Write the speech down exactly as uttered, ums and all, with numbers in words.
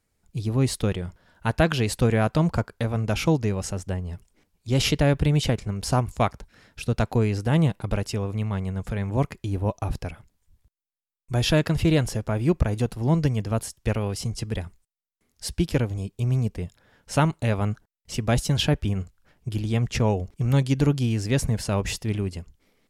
его историю, а также историю о том, как Эван дошел до его создания. Я считаю примечательным сам факт, что такое издание обратило внимание на фреймворк и его автора. Большая конференция по Vue пройдет в Лондоне двадцать первого сентября. Спикеры в ней именитые: сам Эван, Себастьян Шапин, Гильем Чоу и многие другие известные в сообществе люди.